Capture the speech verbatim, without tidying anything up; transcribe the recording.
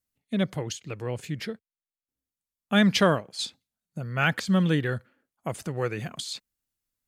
in a post-liberal future. I am Charles, the maximum leader of the Worthy House.